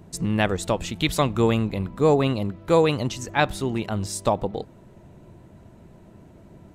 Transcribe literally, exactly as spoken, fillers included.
never stops. She keeps on going and going and going, and she's absolutely unstoppable.